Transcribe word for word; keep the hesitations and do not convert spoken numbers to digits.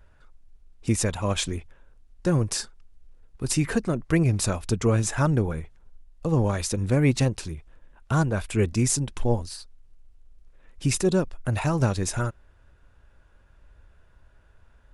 he said harshly. "Don't." But he could not bring himself to draw his hand away, otherwise than very gently, and after a decent pause. He stood up and held out his hand.